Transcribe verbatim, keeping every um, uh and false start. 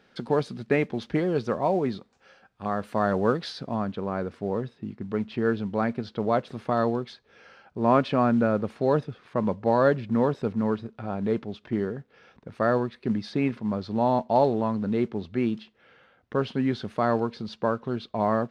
Of course, at the Naples Piers, there always are fireworks on July the fourth. You can bring chairs and blankets to watch the fireworks launch on uh, the fourth from a barge north of North uh, Naples Pier. The fireworks can be seen from as long, all along the Naples beach. Personal use of fireworks and sparklers are